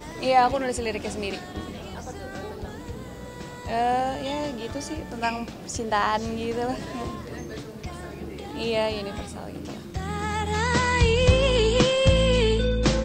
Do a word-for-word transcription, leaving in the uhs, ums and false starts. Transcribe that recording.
Iya, aku nulis liriknya sendiri. Apa tuh? Uh, ya gitu sih, tentang percintaan gitu lah. Iya, universal gitu lah.